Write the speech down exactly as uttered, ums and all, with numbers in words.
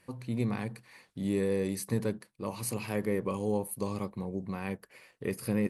يجي معاك، ي- يسندك لو حصل حاجة، يبقى هو في ظهرك موجود معاك. اتخانقت